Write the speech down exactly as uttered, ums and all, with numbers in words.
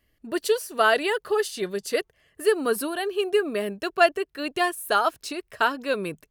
بہٕ چھس واریاہ خوش یہ وٕچھتھ ز مزورن ہنٛد محنتہٕ پتہٕ کۭتیٛاہ صاف چھ کھہہ گٔمٕتۍ۔